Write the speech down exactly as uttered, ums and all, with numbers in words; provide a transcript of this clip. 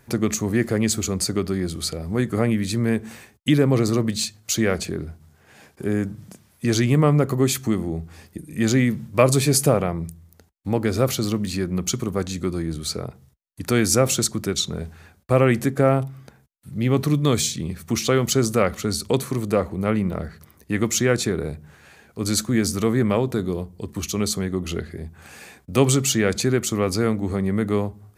tego człowieka niesłyszącego do Jezusa. Moi kochani, widzimy, ile może zrobić przyjaciel. Jeżeli nie mam na kogoś wpływu, jeżeli bardzo się staram, mogę zawsze zrobić jedno, przyprowadzić go do Jezusa. I to jest zawsze skuteczne. Paralityka, mimo trudności, wpuszczają przez dach, przez otwór w dachu, na linach. Jego przyjaciele. Odzyskuje zdrowie, mało tego, odpuszczone są jego grzechy. Dobrzy przyjaciele przyprowadzają głuchoniemego